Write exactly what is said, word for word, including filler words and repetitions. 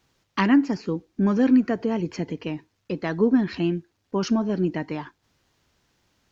Arantzazu modernitatea litzateke, eta Guggenheim postmodernitatea.